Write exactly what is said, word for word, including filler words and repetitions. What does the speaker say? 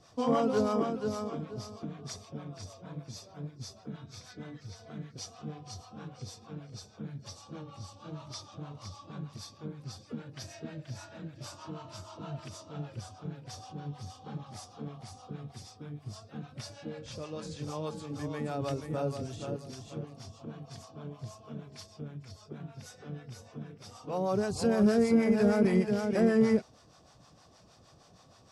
انشالله سینه هاتون بیمه اول فضل بشه. بارس هیدری ای